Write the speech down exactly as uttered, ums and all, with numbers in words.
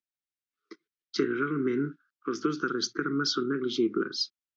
Generalment, els dos darrers termes són negligibles.